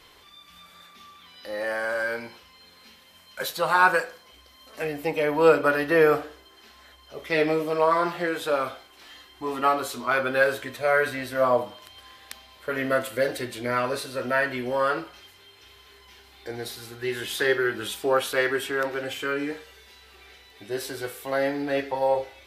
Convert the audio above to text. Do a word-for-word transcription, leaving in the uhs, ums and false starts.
And I still have it. I didn't think I would, but I do. Okay, moving on. Here's uh, moving on to some Ibanez guitars. These are all pretty much vintage now. This is a ninety-one, and this is these are Sabre. There's four Sabres here I'm going to show you. This is a flame maple